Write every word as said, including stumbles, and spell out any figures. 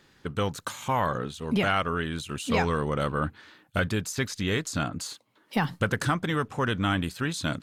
that builds cars or yeah. batteries or solar yeah. or whatever, uh, did sixty-eight cents. Yeah. But the company reported ninety-three cents.